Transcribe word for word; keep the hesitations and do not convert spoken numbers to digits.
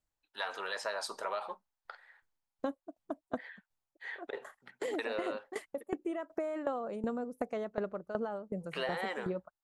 la naturaleza haga su trabajo. Pero, Es que tira pelo y no me gusta que haya pelo por todos lados, y entonces hace que claro, yo